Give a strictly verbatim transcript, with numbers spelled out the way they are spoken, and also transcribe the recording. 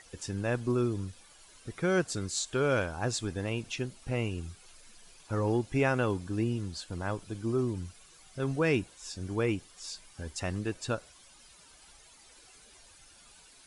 that in their bloom the curtains stir as with an ancient pain. Her old piano gleams from out the gloom, and waits and waits her tender touch.